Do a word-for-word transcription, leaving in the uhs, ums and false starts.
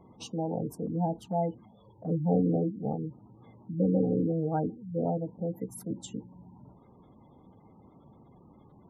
Shlomo said, you have tried a homemade one, billowing in white. They are the perfect sweet treat.